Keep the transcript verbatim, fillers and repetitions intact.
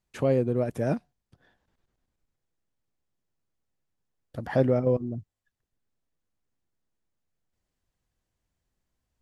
شوية دلوقتي، ها؟ طب حلو أوي والله.